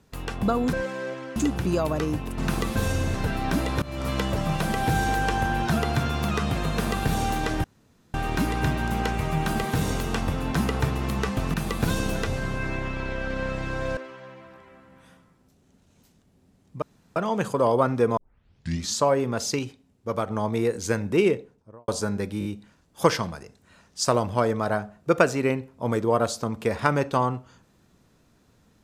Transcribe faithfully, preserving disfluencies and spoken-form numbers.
به وجود بیاورید. به نام خداوند ما عیسی مسیح به برنامه زنده راز زندگی خوش آمدین. سلام های مرا بپذیرین. امیدوار هستم که همه تان